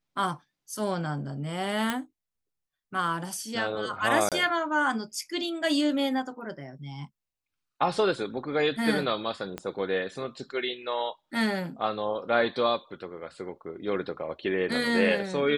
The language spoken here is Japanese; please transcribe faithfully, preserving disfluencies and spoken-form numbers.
あ、そうなんだね。まあ、嵐山、なの、嵐はい。山は、あの、竹林が有名なところだよね。あ、そうです。僕が言ってるのはうん、まさにそこで、その竹林の、うん、あの、ライトアップとかがすごく夜とかは綺麗なので、そうん、ういう